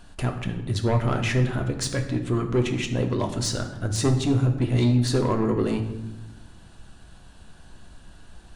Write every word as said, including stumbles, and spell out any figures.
Captain, is what I should have expected from a British naval officer, and since you have behaved so honourably,